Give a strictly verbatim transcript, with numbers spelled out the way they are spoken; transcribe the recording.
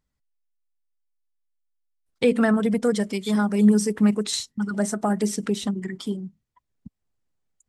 एक मेमोरी भी तो हो जाती है कि हाँ भाई म्यूजिक में कुछ मतलब ऐसा पार्टिसिपेशन रखी है।